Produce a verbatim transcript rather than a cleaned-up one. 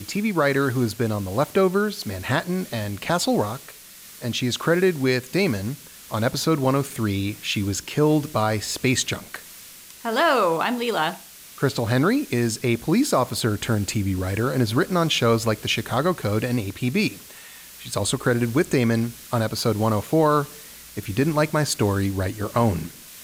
T V writer who has been on The Leftovers, Manhattan, and Castle Rock, and she is credited with Damon on episode one oh three, She Was Killed by Space Junk. Hello, I'm Leela. Crystal Henry is a police officer turned T V writer and has written on shows like The Chicago Code and A P B. She's also credited with Damon on episode one oh four, If You Didn't Like My Story, Write Your Own.